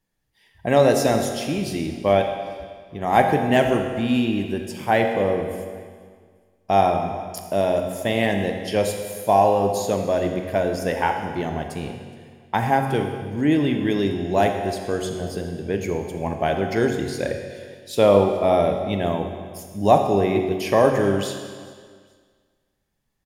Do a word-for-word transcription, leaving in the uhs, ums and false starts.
I know that sounds cheesy, but you know, I could never be the type of um, uh, fan that just followed somebody because they happen to be on my team. I have to really, really like this person as an individual to want to buy their jersey, say. So, uh, you know, luckily the Chargers